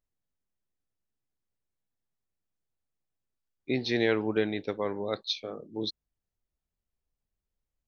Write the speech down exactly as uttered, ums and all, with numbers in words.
engineer উডে নিতে পারবো, আচ্ছা বুঝ